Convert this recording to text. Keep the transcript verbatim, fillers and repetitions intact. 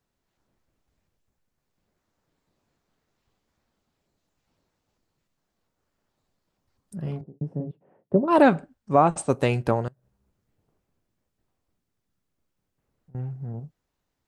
É interessante. Tem uma área vasta até então, né? Uhum.